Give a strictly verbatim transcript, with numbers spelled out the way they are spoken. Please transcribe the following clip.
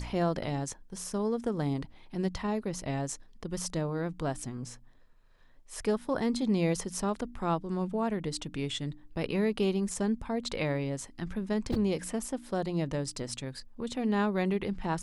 hailed as the soul of the land and the tigress as the bestower of blessings. Skillful engineers had solved the problem of water distribution by irrigating sun-parched areas and preventing the excessive flooding of those districts, which are now rendered impassable